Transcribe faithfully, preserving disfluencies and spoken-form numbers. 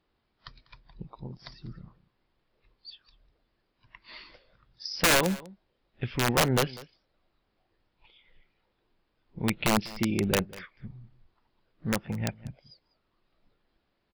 equals zero. So, if we run this, we can see that nothing happens.